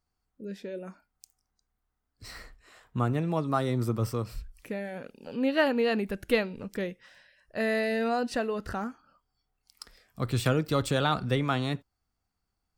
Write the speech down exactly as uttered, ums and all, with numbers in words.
זו שאלה. מעניין מאוד מה יהיה עם זה בסוף. כן, נראה, נראה, נתעדכן, אוקיי. מה עוד שאלו אותך? אוקיי, שאלו אותי עוד שאלה די מעניינת.